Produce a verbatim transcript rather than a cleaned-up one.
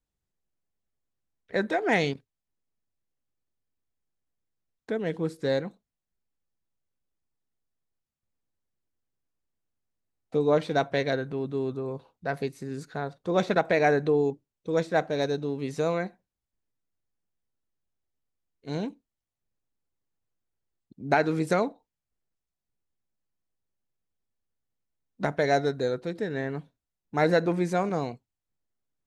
Eu também, também considero. Tu gosta da pegada do, do, do da Feiticeira Escarlate? Tu gosta da pegada do, tu gosta da pegada do Visão, né? Hum? Da do Visão? Da pegada dela, tô entendendo. Mas a do Visão não.